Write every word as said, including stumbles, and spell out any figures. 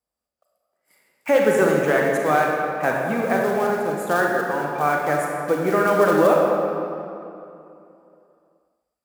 Hey Brazilian Dragon Squad, have you ever wanted to start your own podcast but you don't know where to look?